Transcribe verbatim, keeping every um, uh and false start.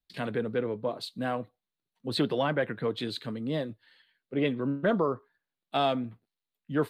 It's kind of been a bit of a bust. Now, we'll see what the linebacker coach is coming in. But again, remember, um, your